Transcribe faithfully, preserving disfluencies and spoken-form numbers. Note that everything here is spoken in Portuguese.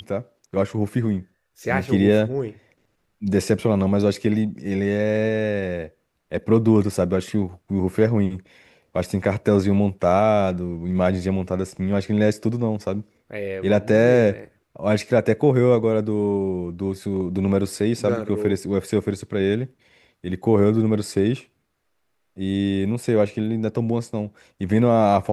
tá? Eu acho o Ruff ruim. Você Eu não acha o Ruff queria ruim? decepcionar, não, mas eu acho que ele, ele é, é produto, sabe? Eu acho que o, o Ruff é ruim. Eu acho que tem cartelzinho montado, imagenzinha montada assim. Eu acho que ele não é isso tudo, não, sabe? É, Ele vamos ver, até. né? Eu acho que ele até correu agora do, do, do número seis, sabe? Que o Garoto. oferece- o U F C ofereceu pra ele. Ele correu do número seis. E não sei, eu acho que ele ainda é tão bom assim, não. E vendo a, a